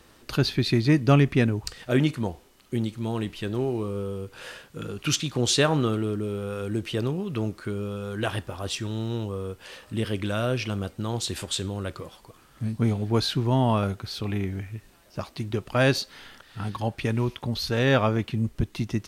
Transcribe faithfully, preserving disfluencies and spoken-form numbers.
très spécialisé dans les pianos. Ah, uniquement. Uniquement les pianos, euh, euh, tout ce qui concerne le, le, le piano, donc euh, la réparation, euh, les réglages, la maintenance et forcément l'accord, quoi. Oui. oui, on voit souvent euh, sur les, les articles de presse un grand piano de concert avec une petite